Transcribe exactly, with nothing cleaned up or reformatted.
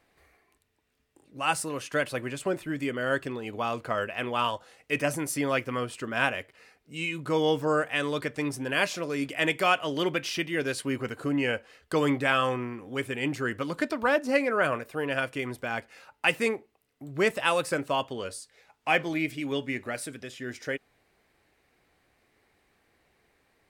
last little stretch, like we just went through the American League wildcard, and while it doesn't seem like the most dramatic, you go over and look at things in the National League, and it got a little bit shittier this week with Acuna going down with an injury. But look at the Reds hanging around at three and a half games back. I think with Alex Anthopoulos, I believe he will be aggressive at this year's trade.